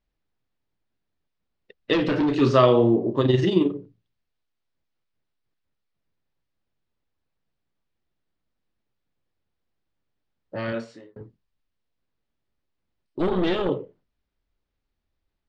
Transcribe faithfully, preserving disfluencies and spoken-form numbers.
Ele tá tendo que usar o, o conezinho? Ah, sim. O meu.